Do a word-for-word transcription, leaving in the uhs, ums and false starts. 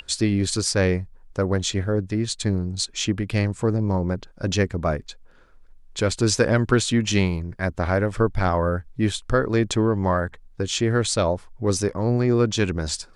Steve used to say that when she heard these tunes, she became for the moment a Jacobite. Just as the Empress Eugenie, at the height of her power, used pertly to remark that she herself was the only legitimist